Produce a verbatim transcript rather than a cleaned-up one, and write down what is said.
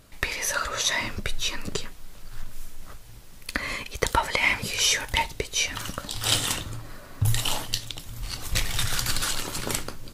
Перезагружаем печенки. И добавляем еще пять печенок.